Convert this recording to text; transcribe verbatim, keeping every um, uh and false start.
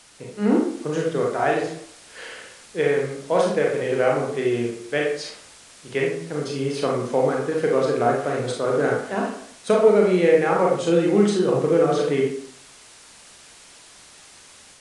Mm. Hun synes, det var dejligt. Øh, også da Pernille Vermund blev valgt igen, kan man sige, som formand, det fik også et like fra Inger Støjberg. Ja. Så rykker vi nærmere den søde juletid, og hun begynder også at blive